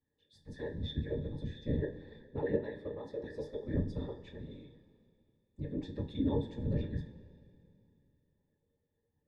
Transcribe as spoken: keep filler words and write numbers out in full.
Specjalnie śledziłem tego, co się dzieje, no ale jedna informacja tak zaskakująca, czyli nie wiem, czy to keynote, czy wydarzenie